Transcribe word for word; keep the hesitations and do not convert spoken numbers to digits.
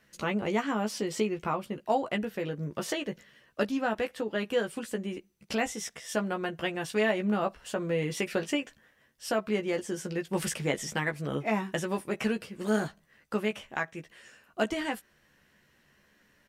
strenge. Og jeg har også set et par afsnit og anbefalet dem at se det. Og de var begge to reageret fuldstændig klassisk, som når man bringer svære emner op, som øh, seksualitet, så bliver de altid sådan lidt, hvorfor skal vi altid snakke om sådan noget? Ja. Altså, hvor, kan du ikke vrød, gå væk-agtigt? Og det har jeg